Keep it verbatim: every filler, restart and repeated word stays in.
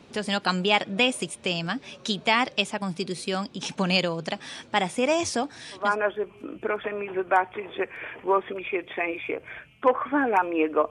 sino cambiar de sistema, quitar esa constitución y poner otra. Para hacer eso... Pana, że proszę mi wybaczyć, że głos mi się trzęsie. Pochwalam jego,